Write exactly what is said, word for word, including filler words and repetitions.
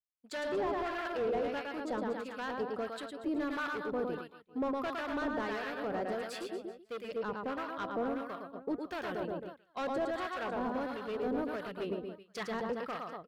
ଯଦି ଆପଣ ଏଡ଼ାଇବାକୁ ଚାହୁଁଥିବା ଏକ ଚୁକ୍ତିନାମା ଉପରେ ମକଦ୍ଦମା ଦାୟର କରାଯାଉଛି, ତେବେ ଆପଣ ଆପଣଙ୍କ ଉତ୍ତରରେ ଅଯଥା ପ୍ରଭାବ ନିବେଦନ କରିବେ, ଯାହା ଏକ